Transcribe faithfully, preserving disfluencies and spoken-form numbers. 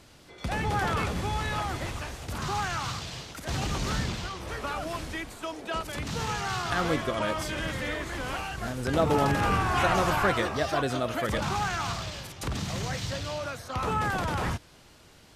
Fire! Fire! That one did some damage. And we got it. And there's another one. Is that another frigate? Yep, that is another frigate.